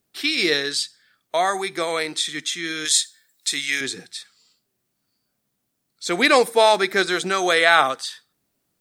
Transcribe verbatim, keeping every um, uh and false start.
Key is, are we going to choose to use it? So we don't fall because there's no way out.